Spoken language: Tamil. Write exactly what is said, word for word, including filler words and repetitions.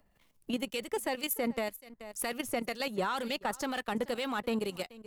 இதுக்கு எதுக்கு சர்வீஸ் சென்டர்? சர்வீஸ் சென்டர்ல யாருமே கஸ்டமரை கண்டுக்கவே மாட்டேங்கிறீங்க.